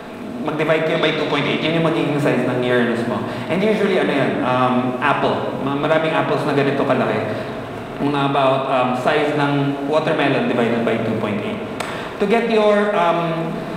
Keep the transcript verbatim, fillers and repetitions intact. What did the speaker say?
mag-divide kayo by two point eight, yun yung magiging size ng earlobes mo. And usually, ano yan, um, apple. Maraming apples na ganito kalaki. Mga about um, size ng watermelon divided by two point eight. To get your um,